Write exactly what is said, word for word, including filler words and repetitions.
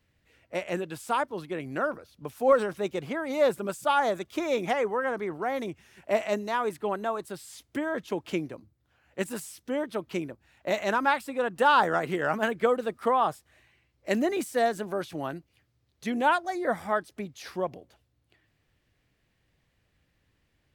And, and the disciples are getting nervous. Before they're thinking, here he is, the Messiah, the king. Hey, we're going to be reigning. And, and now he's going, no, it's a spiritual kingdom. It's a spiritual kingdom. And, and I'm actually going to die right here. I'm going to go to the cross. And then he says in verse one, do not let your hearts be troubled.